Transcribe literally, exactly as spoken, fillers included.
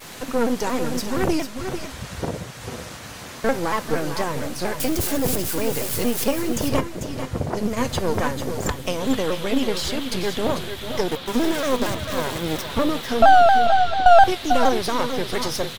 Lab-grown diamonds, what are these? Lab-grown diamonds are independently graded and guaranteed the natural diamonds, and they're ready to ship to your door. Go to Blue Nile dot com and use promo code fifty dollars off your purchase of